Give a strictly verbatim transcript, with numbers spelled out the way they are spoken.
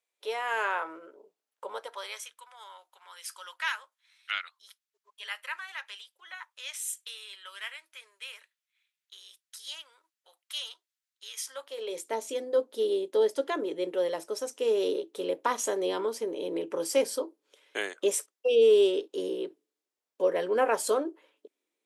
queda, ¿cómo te podría decir? Como, como descolocado. Claro. Y porque la trama de la película es eh, lograr entender eh, quién o qué es lo que le está haciendo que todo esto cambie. Dentro de las cosas que, que le pasan, digamos, en, en el proceso, eh. es que eh, por alguna razón